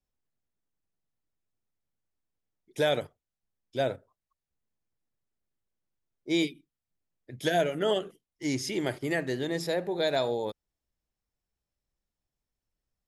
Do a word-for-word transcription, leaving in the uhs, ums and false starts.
Claro, claro. Y claro, no, y sí, imagínate, yo en esa época era o